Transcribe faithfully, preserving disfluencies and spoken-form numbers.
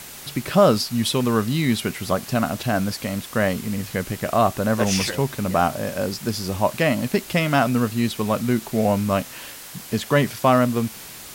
It's because you saw the reviews, which was like ten out of ten, this game's great, you need to go pick it up, and everyone That's was true. talking yeah. about it as this is a hot game. If it came out and the reviews were like lukewarm, like it's great for Fire Emblem,